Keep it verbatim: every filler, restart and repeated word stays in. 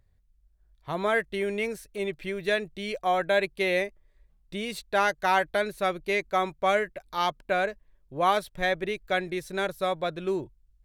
हमर Twinings infusion T ऑर्डरकेँ तीसटा कार्टनसभके comfort after wash fabric conditioner सँ बदलू।